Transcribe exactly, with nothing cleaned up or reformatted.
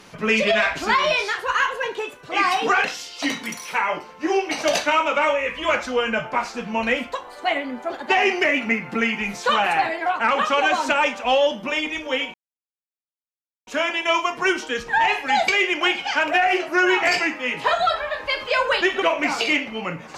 Bleeding accident. Playing, that's what happens when kids play. It's brash, stupid cow. You wouldn't be so calm about it if you had to earn the bastard money. Stop swearing in front of them. They made me bleeding swear. Stop swearing, out on a on. site all bleeding week. Turning over Brewsters every bleeding week, and they ruin everything. two hundred and fifty a week. They've got me skint, woman.